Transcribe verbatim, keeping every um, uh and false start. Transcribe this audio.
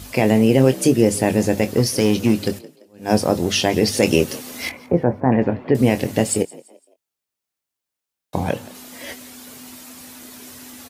ellenére, hogy civil szervezetek össze is gyűjtötték volna az adósság összegét. És aztán ez a több nyelvet beszél.